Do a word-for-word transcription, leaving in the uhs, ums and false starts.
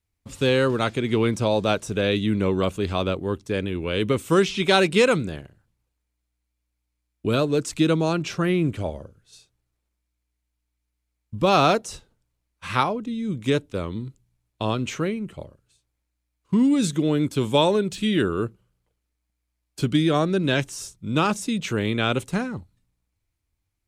there. We're not going to go into all that today. You know roughly how that worked anyway. But first, you got to get them there. Well, let's get them on train cars. But how do you get them on train cars? Who is going to volunteer to be on the next Nazi train out of town?